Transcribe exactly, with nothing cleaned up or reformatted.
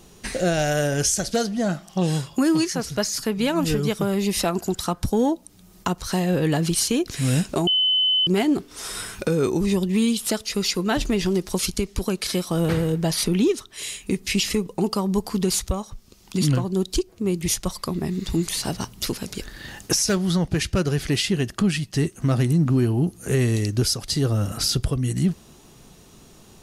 Euh, ça se passe bien. Oh. Oui, oui, ça se passe très bien. Je veux dire, euh, j'ai fait un contrat pro après euh, l'A V C ouais. en semaine. Euh, aujourd'hui, certes, je suis au chômage, mais j'en ai profité pour écrire euh, bah, ce livre. Et puis, je fais encore beaucoup de sport. Du sport ouais. nautique, mais du sport quand même. Donc ça va, tout va bien. Ça vous empêche pas de réfléchir et de cogiter, Marilyn Gouérou, et de sortir euh, ce premier livre